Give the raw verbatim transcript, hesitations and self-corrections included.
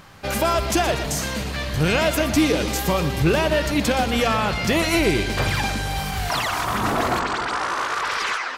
Quartett, präsentiert von planet eternia punkt de.